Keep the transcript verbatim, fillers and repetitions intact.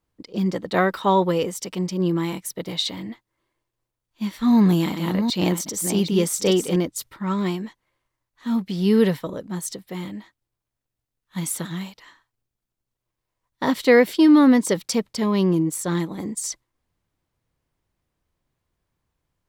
into the dark hallways to continue my expedition. If only I'd had a chance to see the estate in its prime. How beautiful it must have been. I sighed. After a few moments of tiptoeing in silence,